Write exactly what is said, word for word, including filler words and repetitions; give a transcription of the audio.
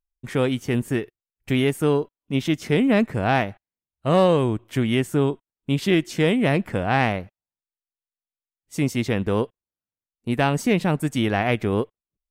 说一千次，主耶稣，你是全然可爱。哦，主耶稣，你是全然可爱。信息选读，你当献上自己来爱主。